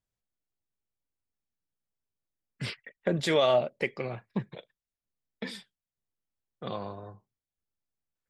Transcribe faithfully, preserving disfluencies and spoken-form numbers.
현지화 됐구나. 어,